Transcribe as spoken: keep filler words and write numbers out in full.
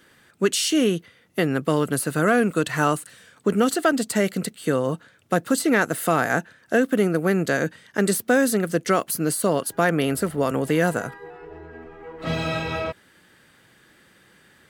which she, in the boldness of her own good health, would not have undertaken to cure by putting out the fire, opening the window, and disposing of the drops and the salts by means of one or the other.